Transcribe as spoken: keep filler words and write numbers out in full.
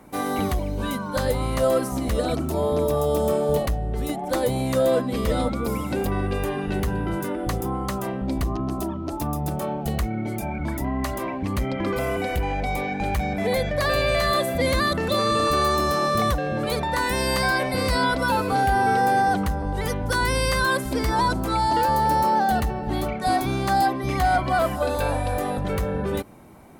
Vita hiyo si yako, vita hiyo ni ya Mungu. Vita hiyo si yako, vita hiyo ni ya Baba. Vita hiyo si yako, vita hiyo ni ya Baba.